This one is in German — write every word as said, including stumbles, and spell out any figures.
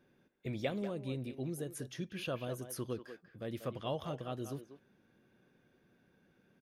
Im Januar gehen die Umsätze typischerweise zurück, weil die Verbraucher gerade so